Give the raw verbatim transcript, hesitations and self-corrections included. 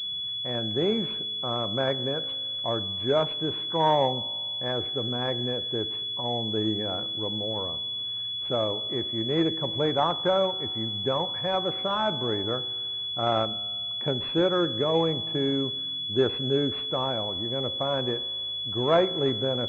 And these uh, magnets are just as strong as the magnet that's on the uh, Remora. So if you need a complete octo, if you don't have a side breather, uh, consider going to this new style. You're going to find it greatly beneficial.